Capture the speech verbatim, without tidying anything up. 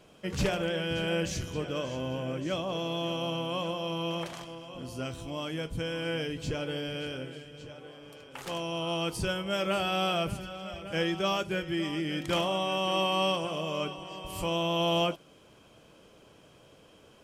کرش خدایا زخمای پیکرش فاطمه رفت ای داد بیداد فاطمه